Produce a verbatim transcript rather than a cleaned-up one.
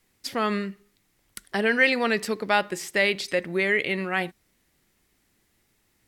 from, I don't really want to talk about the stage that we're in right now.